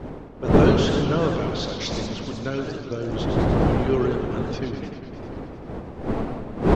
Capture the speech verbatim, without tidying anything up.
But those who know about such things would know that those are Urim and Thummim.